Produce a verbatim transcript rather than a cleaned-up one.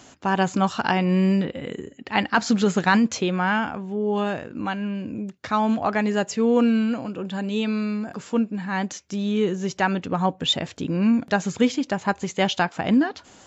war das noch ein, ein absolutes Randthema, wo man kaum Organisationen und Unternehmen gefunden hat, die sich damit überhaupt beschäftigen. Das ist richtig, das hat sich sehr stark verändert.